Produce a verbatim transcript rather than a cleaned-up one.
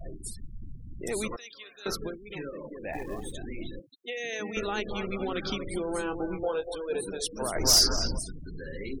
Yeah, we think you're this, but we don't think you're that. Yeah, we like you, we want to keep you around, but we want to do it at this price.